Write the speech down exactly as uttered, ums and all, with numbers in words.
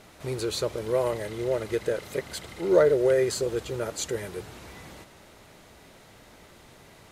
It means there's something wrong, and you want to get that fixed right away so that you're not stranded.